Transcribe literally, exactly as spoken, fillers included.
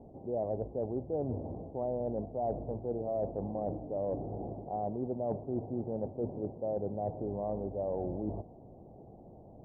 Yeah, like I said, we've been playing and practicing pretty hard for months, so um, even though preseason officially started not too long ago, we